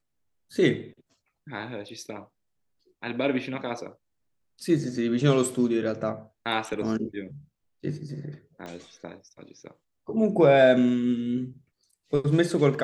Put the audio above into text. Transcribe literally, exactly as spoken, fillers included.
Sì, Eh, ci sta. Al bar vicino a casa? sì, sì, sì, vicino allo studio in realtà. Ah, sei allo Non- studio. Sì, sì, sì, sì. Eh, ci sta, ci sta, ci sta. Comunque, mh, ho smesso col